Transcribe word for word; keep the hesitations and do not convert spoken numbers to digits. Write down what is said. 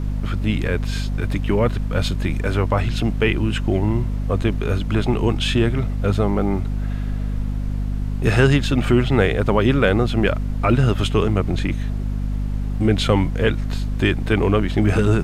fordi at, at det gjorde det, altså det altså var bare helt som bagud i skolen, og det altså, blev sådan en ond cirkel. Altså man, jeg havde hele tiden følelsen af, at der var et eller andet, som jeg aldrig havde forstået i matematik, men som alt den, den undervisning, vi havde